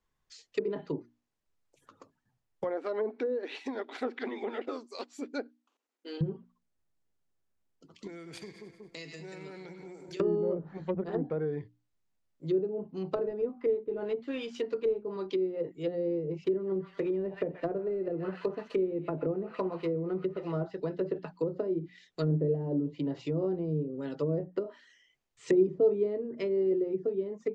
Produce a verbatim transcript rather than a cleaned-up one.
¿Qué opinas tú? Honestamente, no conozco ninguno de los dos. Mm. eh, no, no, no, yo, no, no puedo comentar ahí. Yo tengo un, un par de amigos que, que lo han hecho y siento que como que eh, hicieron un pequeño despertar de, de algunas cosas, que patrones, como que uno empieza como a darse cuenta de ciertas cosas y bueno, entre las alucinaciones y bueno, todo esto, se hizo bien, eh, le hizo bien, se